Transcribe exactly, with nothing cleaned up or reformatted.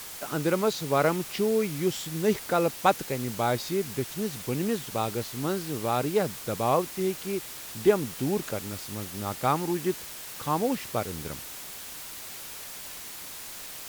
تہٕ أنٛدرمس ورم چھُ یُس نٔہۍ کلہٕ پتہٕ کنہِ باسہِ دٔچھنِس بۄنمِس باگس منٛز واریاہ دباو تہِ ہیٚکہِ ڈٮ۪م دوٗر کرنس منٛز ناکام روٗزِتھ خاموش پرأنٛدرم۔